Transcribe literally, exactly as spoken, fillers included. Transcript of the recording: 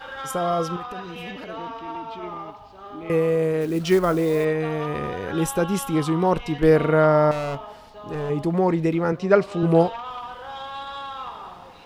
stava smettendo di fumare perché leggeva le, leggeva le, le statistiche sui morti per uh, eh, i tumori derivanti dal fumo.